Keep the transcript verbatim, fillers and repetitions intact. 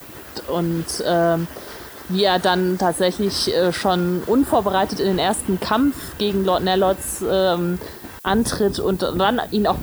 und ähm, wie er dann tatsächlich äh, schon unvorbereitet in den ersten Kampf gegen Lord Naloth ähm, antritt und dann ihn auch